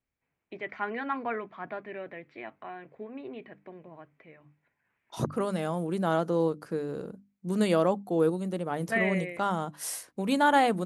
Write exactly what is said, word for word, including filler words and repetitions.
이제 당연한 걸로 받아들여야 될지 약간 고민이 됐던 것 같아요. 아, 그러네요. 우리나라도 그 문을 열었고 외국인들이 많이 네. 들어오니까 우리나라의